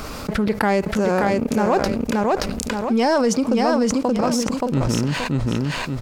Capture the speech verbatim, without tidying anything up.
привлекает, привлекает народ, народ, народ, у меня возникло два вопроса. Uh-huh, uh-huh, uh-huh.